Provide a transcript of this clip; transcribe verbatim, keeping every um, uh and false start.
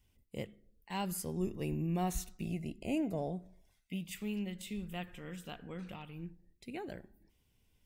it absolutely must be the angle between the two vectors that we're dotting together.